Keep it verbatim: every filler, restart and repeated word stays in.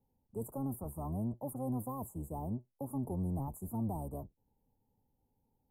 Dit kan een vervanging of renovatie zijn of een combinatie van beide.